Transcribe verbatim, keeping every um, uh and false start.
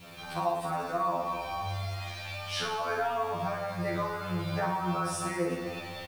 تا فردا شاعران فرهیختگان جهان بسته